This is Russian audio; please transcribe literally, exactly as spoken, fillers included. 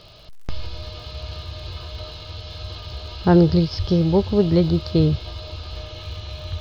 английские буквы для детей